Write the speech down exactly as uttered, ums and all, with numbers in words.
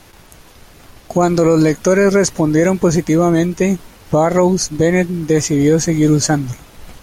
Cuando los lectores respondieron positivamente, Burroughs Bennett decidió seguir usándolo.